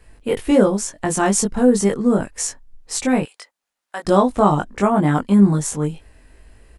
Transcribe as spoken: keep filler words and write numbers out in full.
It feels, as I suppose it looks, straight. A dull thought drawn out endlessly.